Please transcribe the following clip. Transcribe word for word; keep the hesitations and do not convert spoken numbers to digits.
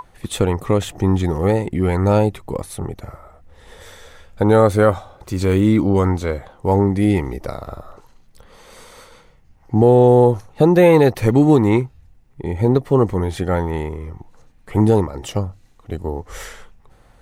피처링 크러쉬 빈지노의 You and I 듣고 왔습니다. 안녕하세요. 디제이 우원재 웡디입니다. 뭐 현대인의 대부분이 이 핸드폰을 보는 시간이 굉장히 많죠. 그리고